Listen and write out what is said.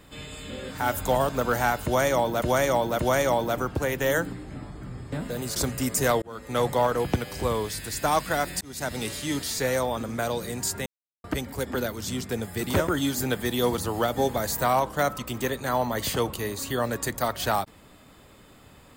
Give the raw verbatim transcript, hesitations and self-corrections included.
Half guard, lever halfway, all left way, all left way, all lever play there. Yeah. Then he's some detail work, no guard, open to close. The Stylecraft two is having a huge sale on the Metal Instinct pink clipper that was used in the video. The clipper used in the video was the Rebel by Stylecraft. You can get it now on my showcase here on the TikTok shop.